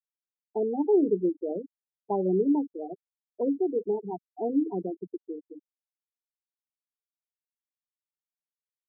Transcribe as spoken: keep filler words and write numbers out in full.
Another individual, by the name of West, also did not have any identification.